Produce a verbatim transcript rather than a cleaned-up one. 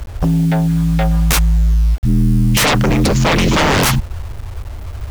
Dropping into thirty-five.